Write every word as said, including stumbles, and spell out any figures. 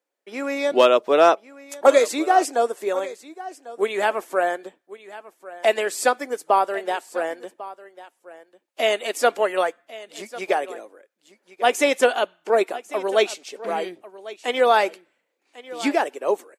You, Ian? What up, what up? Okay, so you guys know the feeling okay, so you guys know the when you have a friend, when you have a friend, and there's something that's bothering that friend, that's bothering that friend, and at some point you're like, and you, you got to get like, over it. You, you like, say it's a, a breakup, like a, relationship, a, a right? A relationship, and you're like, and you're like, you got to get over it.